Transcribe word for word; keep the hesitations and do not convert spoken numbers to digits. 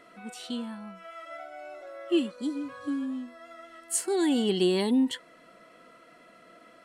不敲，月依依，翠帘中。